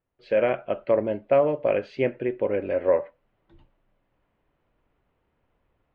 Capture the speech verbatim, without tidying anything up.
será atormentado para siempre por el error.